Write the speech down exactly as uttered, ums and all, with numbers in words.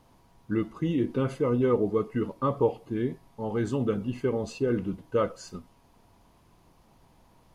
Le prix est inférieur aux voitures importées en raison d'un différentiel de taxe.